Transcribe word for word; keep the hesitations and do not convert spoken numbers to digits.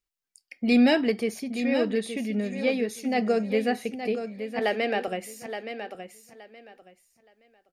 L'immeuble était situé au-dessus d'une vieille synagogue désaffectée, à la même adresse.